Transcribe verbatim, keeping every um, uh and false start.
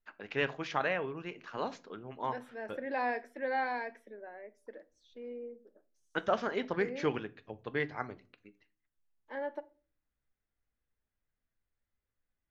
بعد كده يخشوا عليا ويقولوا لي انت خلصت، اقول لهم اه. بس بس ريلاكس ريلاكس ريلاكس ريلاكس شيل ريلاكس. انت اصلا ايه طبيعه اوكي. شغلك او طبيعه عملك انت؟ انا